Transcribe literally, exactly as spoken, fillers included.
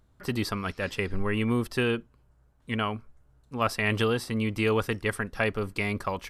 to do something like that, Chapin, where you move to, you know, Los Angeles and you deal with a different type of gang culture